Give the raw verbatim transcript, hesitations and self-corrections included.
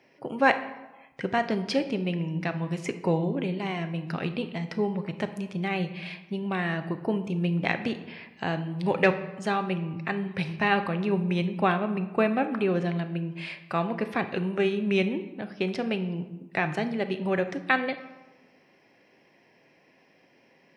Cũng vậy, thứ ba tuần trước thì mình gặp một cái sự cố, đấy là mình có ý định là thu một cái tập như thế này, nhưng mà cuối cùng thì mình đã bị uh, ngộ độc do mình ăn bánh bao có nhiều miến quá, và mình quên mất điều rằng là mình có một cái phản ứng với miến, nó khiến cho mình cảm giác như là bị ngộ độc thức ăn ấy.